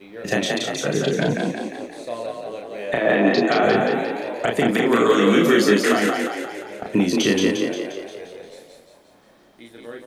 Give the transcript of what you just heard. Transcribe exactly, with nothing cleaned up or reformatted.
attention to and uh, I think they were early movers in trying to these gin.